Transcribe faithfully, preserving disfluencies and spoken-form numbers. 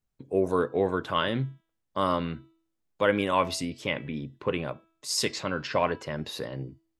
over over time. Um, but I mean, obviously, you can't be putting up six hundred shot attempts and